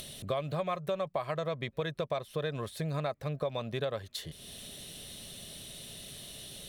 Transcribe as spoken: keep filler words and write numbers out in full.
ଗନ୍ଧମାର୍ଦ୍ଦନ ପାହାଡ଼ର ବିପରୀତ ପାର୍ଶ୍ୱରେ ନୃସିଂହନାଥଙ୍କ ମନ୍ଦିର ରହିଛି ।